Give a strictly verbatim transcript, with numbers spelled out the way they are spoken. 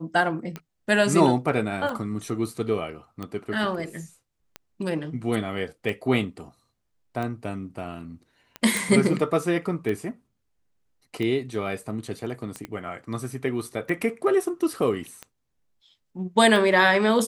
contarme. Pero si no. No, para nada, Ah, con mucho gusto lo hago, no te ah, bueno, preocupes. bueno. Bueno, a ver, te cuento. Tan, tan, tan. Resulta, pasa y acontece que yo a esta muchacha la conocí. Bueno, a ver, no sé si te gusta. ¿Te- qué, cuáles son tus hobbies? Bueno, mira, a mí me